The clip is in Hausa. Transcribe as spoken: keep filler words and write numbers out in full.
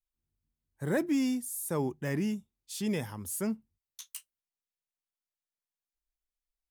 Rabi sau ɗari shi ne hamsin.